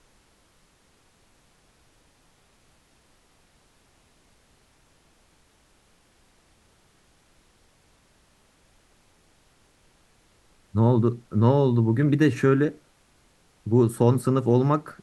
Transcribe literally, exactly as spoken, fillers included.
Ne oldu? Ne oldu bugün? Bir de şöyle bu son sınıf olmak